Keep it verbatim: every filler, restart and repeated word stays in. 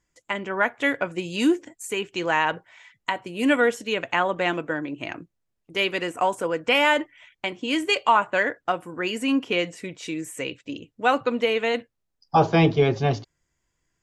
and director of the Youth Safety Lab at the University of Alabama, Birmingham. David is also a dad, and he is the author of Raising Kids Who Choose Safety. Welcome, David. Oh, thank you. It's nice to